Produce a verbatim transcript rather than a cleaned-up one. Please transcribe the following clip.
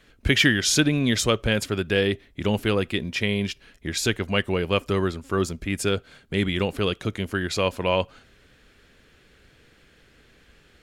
Picture you're sitting in your sweatpants for the day, you don't feel like getting changed, you're sick of microwave leftovers and frozen pizza, maybe you don't feel like cooking for yourself at all.